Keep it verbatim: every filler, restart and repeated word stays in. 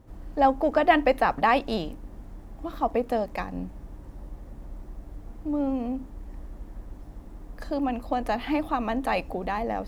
แล้วกูก็ดันไปจับได้อีกว่าเขาไปเจอกันมึงคือมันควรจะให้ความมั่นใจกูได้แล้ว